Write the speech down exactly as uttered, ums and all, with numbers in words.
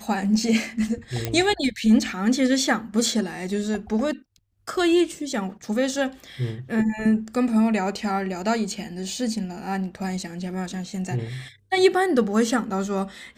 缓解，因为你平常其实想不起来，就是不会刻意去想，除非是嗯嗯跟朋友聊天儿聊到以前的事情了啊，你突然想起来，比如像现在，嗯那一般你都不会想到说